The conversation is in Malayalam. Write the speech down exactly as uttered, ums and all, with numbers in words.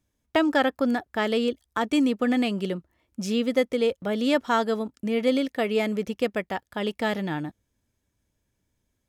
വട്ടം കറക്കുന്ന കലയിൽ അതിനിപുണനെങ്കിലും ജീവിതത്തിലെ വലിയ ഭാഗവും നിഴലിൽ കഴിയാൻ വിധിക്കപ്പെട്ട കളിക്കാരനാണ്